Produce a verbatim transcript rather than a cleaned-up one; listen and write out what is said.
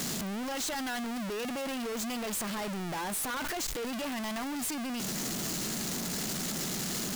ಈ ವರ್ಷ ನಾನು ಬೇರೆ ಬೇರೆ ಯೋಜನೆಗಳ ಸಹಾಯದಿಂದ ಸಾಕಷ್ಟು ತೆರಿಗೆ ಹಣನ ಉಳಿಸಿದ್ದೀನಿ.